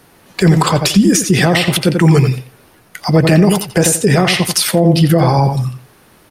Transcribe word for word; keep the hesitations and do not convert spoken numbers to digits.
Demokratie ist die Herrschaft der Dummen, aber dennoch die beste Herrschaftsform, die wir haben.